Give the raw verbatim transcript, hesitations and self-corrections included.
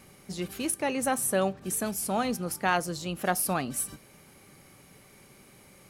de fiscalização e sanções nos casos de infrações.